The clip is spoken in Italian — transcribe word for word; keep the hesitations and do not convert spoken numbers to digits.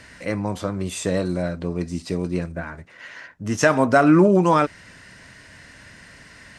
e Mont Saint-Michel dove dicevo di andare. Diciamo dall'uno al